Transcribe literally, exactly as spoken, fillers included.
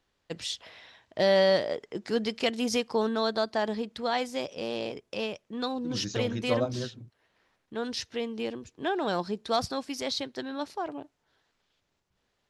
Percebes? Ah, o que eu quero dizer com não adotar rituais é, é, é não Sim, mas nos isso é um ritual lá prendermos, mesmo. não nos prendermos. Não, não é um ritual se não o fizeres sempre da mesma forma.